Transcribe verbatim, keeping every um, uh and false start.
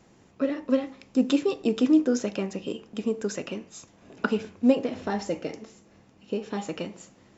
wait ah wait ah you give me you give me two seconds okay give me two seconds okay make that five seconds okay five seconds